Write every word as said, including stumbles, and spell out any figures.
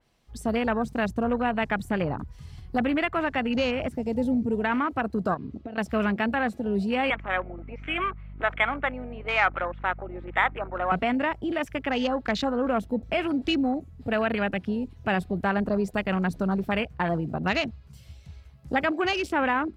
Seré la vostra astròloga de capçalera. La primera cosa que diré és que aquest és un programa per tothom. Per les que us encanta l'astrologia i en sabeu moltíssim, les que no en teniu ni idea però us fa curiositat i en voleu aprendre, i les que creieu que això de l'horòscop és un timo, però heu arribat aquí per escoltar l'entrevista que en una estona li faré a David Verdaguer. La que em conegui sabrà